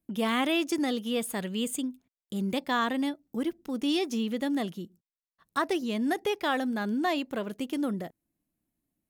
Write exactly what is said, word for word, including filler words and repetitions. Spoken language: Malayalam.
ഗാരേജ് നൽകിയ സർവീസിംഗ് എൻറെ കാറിന് ഒരു പുതിയ ജീവിതം നൽകി, അത് എന്നത്തേക്കാളും നന്നായി പ്രവർത്തിക്കുന്നുണ്ട്.